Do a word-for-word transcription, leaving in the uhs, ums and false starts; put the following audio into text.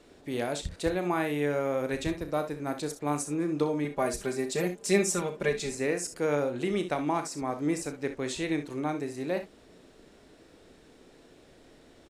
Iași. Cele mai uh, recente date din acest plan sunt din două mii paisprezece. Țin să vă precizez că limita maximă admisă de depășiri într-un an de zile